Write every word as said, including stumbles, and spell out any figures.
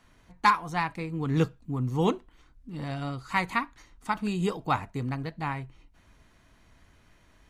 tạo ra cái nguồn lực, nguồn vốn, khai thác, phát huy hiệu quả tiềm năng đất đai